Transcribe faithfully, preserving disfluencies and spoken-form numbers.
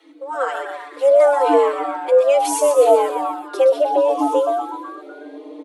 Why, you know him, and you've seen him. Can he be a thief?